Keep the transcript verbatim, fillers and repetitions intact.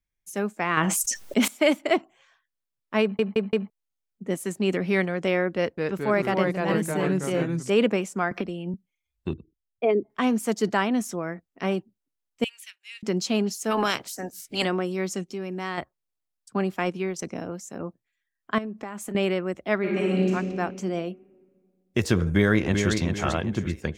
so fast. I, I this is neither here nor there, but before, before I got into got medicine, got did database marketing. And I'm such a dinosaur. I things have moved and changed so much since, you know, my years of doing that twenty-five years ago. So I'm fascinated with everything we talked about today. It's a very interesting, very interesting time to be thinking